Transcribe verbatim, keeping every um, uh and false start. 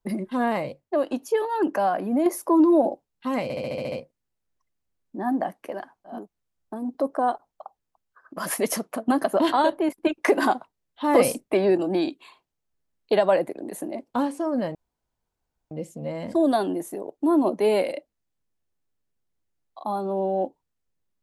はい。でも一応なんかユネスコの、はい。えー、なんだっけな、なんとか忘れちゃった。なんかそのアーティスティックなはい。都市っていうのに選ばれてるんですね。あ、そうなんですね。そうなんですよ。なので、あの、